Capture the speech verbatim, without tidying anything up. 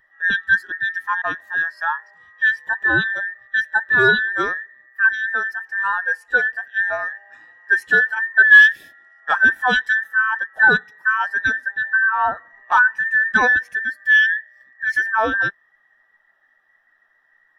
And this a beautiful night for yourself. He's preparing them, he's preparing them for the events of tomorrow, the strength of human, the strength of belief, that we're fighting for the court cause against the people who want to do damage to this team. This is how